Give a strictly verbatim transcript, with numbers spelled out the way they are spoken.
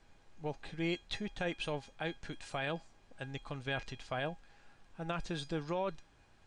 will create two types of output file in the converted file, and that is the raw